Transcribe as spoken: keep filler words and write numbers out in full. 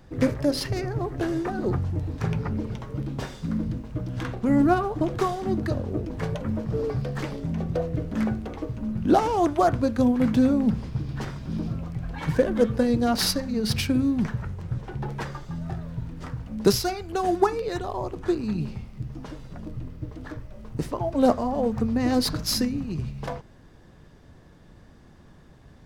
Let us hell below. We're all gonna go. Lord, what we're gonna do if everything I say is true? This ain't no way it ought to be. If only all the mass could see.